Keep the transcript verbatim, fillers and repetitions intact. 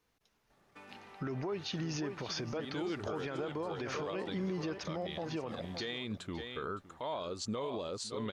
Le bois utilisé pour ces bateaux provient d'abord des forêts immédiatement environnantes.